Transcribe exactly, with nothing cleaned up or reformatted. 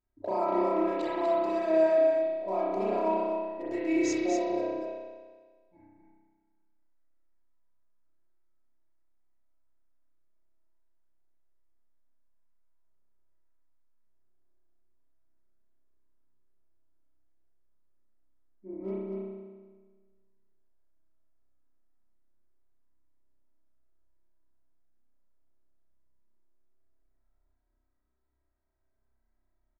Quando le chiamate qua di là e devi rispondere. Mm-hmm.